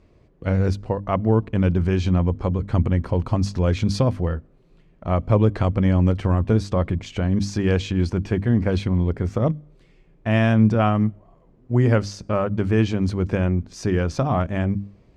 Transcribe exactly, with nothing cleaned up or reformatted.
As part, I work in a division of a public company called Constellation Software, a public company on the Toronto Stock Exchange. C S U is the ticker in case you want to look us up. And um, we have uh, divisions within C S I, and